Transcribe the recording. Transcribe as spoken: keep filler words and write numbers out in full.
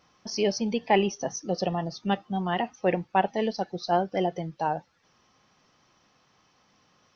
Los conocidos sindicalistas, los hermanos McNamara, fueron parte de los acusados del atentado.